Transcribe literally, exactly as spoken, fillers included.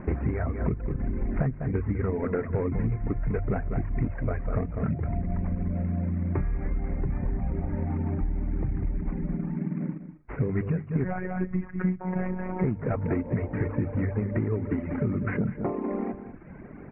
the output. Type in the zero order or the input to the plastic piecewise constant. So we just derived eight update matrices using the O B E solution.